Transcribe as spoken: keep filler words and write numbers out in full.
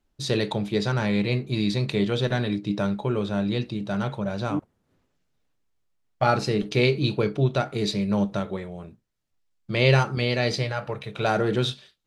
se le confiesan a Eren y dicen que ellos eran el titán colosal y el titán acorazado. Parce, qué hijueputa ese nota, huevón. Mera, mera escena, porque claro, ellos